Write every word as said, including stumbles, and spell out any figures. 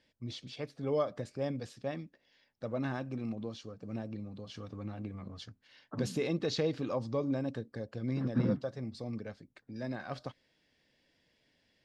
مش مش حته اللي هو كسلان بس، فاهم؟ طب انا هاجل الموضوع شويه، طب انا هاجل الموضوع شويه، طب انا هاجل الموضوع شويه. بس انت شايف الافضل ان انا ك- ك- كمهنه ليا بتاعت المصمم جرافيك اللي انا افتح